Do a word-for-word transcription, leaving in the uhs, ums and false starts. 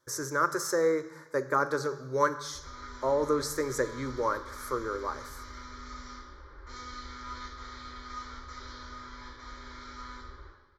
This is not to say that God doesn't want all those things that you want for your life.